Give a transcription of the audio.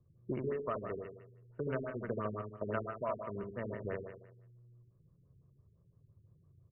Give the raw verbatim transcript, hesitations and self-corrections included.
He is like it. Soon after dawn, and not far from the cemetery.